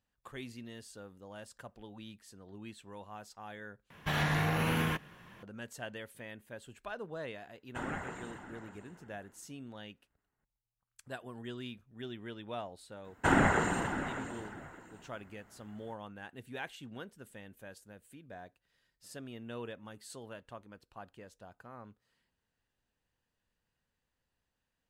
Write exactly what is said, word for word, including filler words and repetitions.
craziness of the last couple of weeks and the Luis Rojas hire. The Mets had their fan fest, which, by the way, I, you know, we're not going to really, really get into that. It seemed like that went really, really, really well. So maybe we'll, we'll try to get some more on that. And if you actually went to the fan fest and have feedback, send me a note at Mike Silva at talking mets podcast dot com.